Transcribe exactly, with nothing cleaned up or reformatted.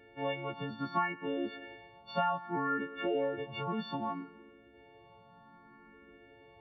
going with his disciples southward toward Jerusalem.